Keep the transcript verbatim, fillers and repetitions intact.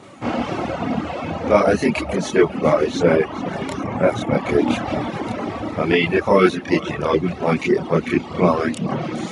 but I think it can still fly, so that's quite good. I mean, if I was a pigeon, I wouldn't like it if I could fly.